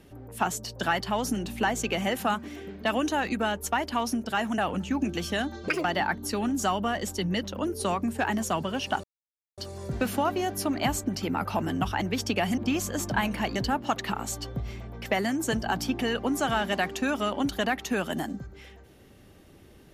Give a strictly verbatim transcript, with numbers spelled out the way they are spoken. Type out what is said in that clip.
Fast dreitausend fleißige Helfer, darunter über zweitausenddreihundert und Jugendliche, bei der Aktion Sauber ist im Mit und sorgen für eine saubere Stadt. Bevor wir zum ersten Thema kommen, noch ein wichtiger Hinweis. Dies ist ein kreierter Podcast. Quellen sind Artikel unserer Redakteure und Redakteurinnen.